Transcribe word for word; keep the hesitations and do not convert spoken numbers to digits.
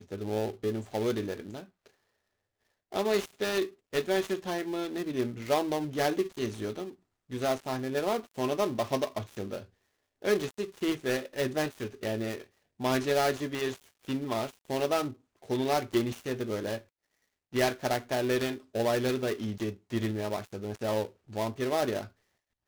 bitirdim. O benim favorilerimden. Ama işte Adventure Time'ı ne bileyim random geldikçe izliyordum. Güzel sahneleri vardı. Sonradan daha da açıldı. Öncesi keyif ve adventure yani maceracı bir film var. Sonradan konular genişledi böyle. Diğer karakterlerin olayları da iyice dirilmeye başladı. Mesela o vampir var ya.